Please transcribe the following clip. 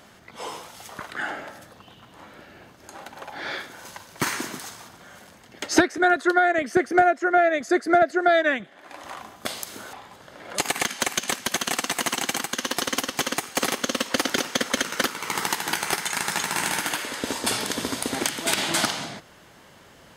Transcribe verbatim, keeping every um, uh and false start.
Six minutes remaining, six minutes remaining, six minutes remaining.